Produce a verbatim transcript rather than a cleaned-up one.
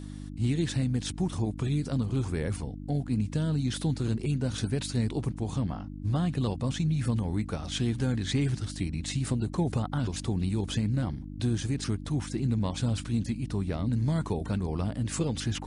Hier is hij met spoed geopereerd aan de rugwervel. Ook in Italië stond er een eendagse wedstrijd op het programma. Michael Bassini van Orica schreef daar de zeventigste editie van de Coppa Arostoni op zijn naam. De Zwitser troefde in de massasprint de Italianen Marco Canola en Francisco